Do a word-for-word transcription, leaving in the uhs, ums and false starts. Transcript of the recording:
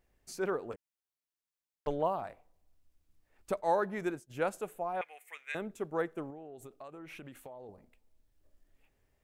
considerately. To lie. To argue that it's justifiable for them to break the rules that others should be following.